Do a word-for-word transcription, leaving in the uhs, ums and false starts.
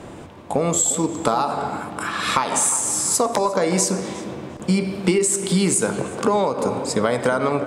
consultar raiz. Só coloca isso e pesquisa. Pronto, você vai entrar num